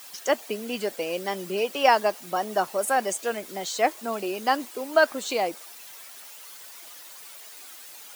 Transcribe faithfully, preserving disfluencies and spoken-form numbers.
ಇಷ್ಟ ತಿಂಡಿ ಜೊತೆ ನಂಗೆ ಭೇಟಿಯಾಗಕ್ಕೆ ಬಂದ ಹೊಸ ರೆಸ್ಟೋರೆಂಟ್ನ ಶೆಫ್ ನೋಡಿ ನಂಗೆ ತುಂಬ ಖುಷಿ ಆಯ್ತು.